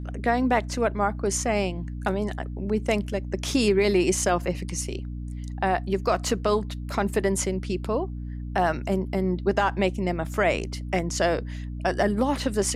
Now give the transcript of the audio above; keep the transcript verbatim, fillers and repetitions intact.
going back to what Mark was saying, I mean, we think like the key really is self-efficacy. Uh, you've got to build confidence in people um, and, and without making them afraid. And so a, a lot of the